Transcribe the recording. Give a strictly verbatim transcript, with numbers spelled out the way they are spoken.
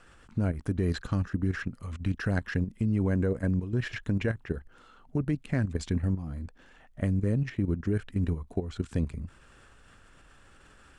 Tonight, the day's contribution of detraction, innuendo, and malicious conjecture would be canvassed in her mind, and then she would drift into a course of thinking.